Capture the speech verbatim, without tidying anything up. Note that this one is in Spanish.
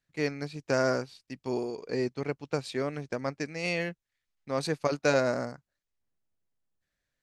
que necesitas, tipo, eh, tu reputación necesitas mantener, no hace falta,